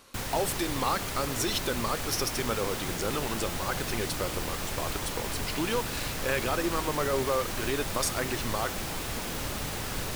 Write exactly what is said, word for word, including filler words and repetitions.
auf den Markt an sich, denn Markt ist das Thema der heutigen Sendung und unser Marketing-Experte Markus Bartelt ist bei uns im Studio. Äh, gerade eben haben wir mal darüber geredet, was eigentlich Markt